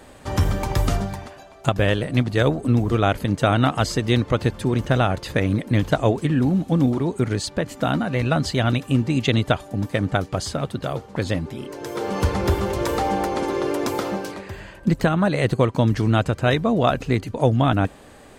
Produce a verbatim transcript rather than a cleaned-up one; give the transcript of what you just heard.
Qabel nibdew nuru l-għarfien tagħna għas-sidien protetturi tal-art fejn niltaqgħu illum u nuru r-rispett tagħna lejn l-anzjani indiġeni tagħhom kemm tal-passat u dawk preżenti. Nittama li qed ikolkom ġurnata tajba waqt li tibqgħu magħna